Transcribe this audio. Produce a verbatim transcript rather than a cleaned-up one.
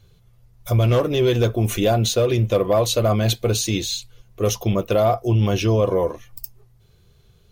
A menor nivell de confiança l'interval serà més precís, però es cometrà un major error.